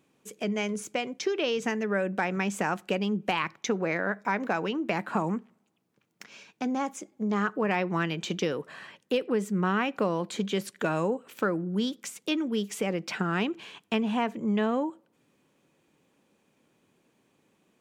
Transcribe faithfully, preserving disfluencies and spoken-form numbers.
and then spend two days on the road by myself getting back to where I'm going, back home. And that's not what I wanted to do. It was my goal to just go for weeks and weeks at a time and have no